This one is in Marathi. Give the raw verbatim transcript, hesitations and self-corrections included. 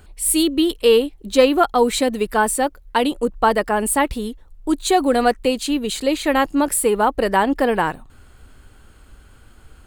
सीबीए जैवऔषध विकासक आणि उत्पादकांसाठी उच्च गुणवत्तेची विश्लेषणात्मक सेवा प्रदान करणार